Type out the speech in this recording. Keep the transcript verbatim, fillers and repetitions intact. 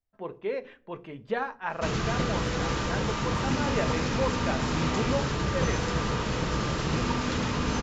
¿Por qué? Porque ya arrancamos Caminando por Samaria, el podcast Ninguno Interesa.